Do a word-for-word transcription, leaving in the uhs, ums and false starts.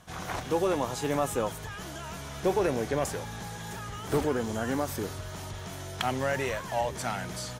どこでも走れますよ。どこでも行けますよ。どこでも投げますよ。I'm ready at all times.